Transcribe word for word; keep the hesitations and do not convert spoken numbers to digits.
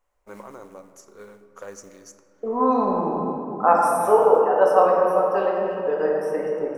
in einem anderen Land äh, reisen gehst. Uh, ach so, ja, das habe ich jetzt natürlich nicht berücksichtigt.